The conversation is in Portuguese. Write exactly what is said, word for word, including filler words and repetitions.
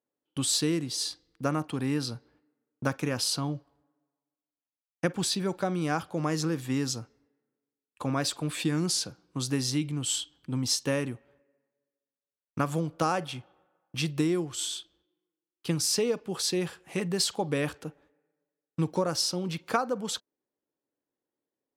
dos seres, da natureza, da criação, é possível caminhar com mais leveza, com mais confiança nos desígnios do mistério, na vontade de Deus, que anseia por ser redescoberta no coração de cada buscador.